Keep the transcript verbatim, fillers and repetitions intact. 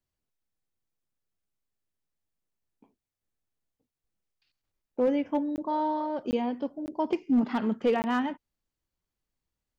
Tôi thì không có, ý là tôi không có thích một hẳn một thể loại nào hết.